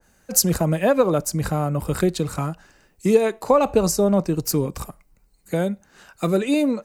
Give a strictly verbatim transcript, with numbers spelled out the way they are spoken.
צמיחה מעבר לצמיחה הנוכחית שלך, יהיה כל הפרסונות ירצו אותך, כן? אבל אם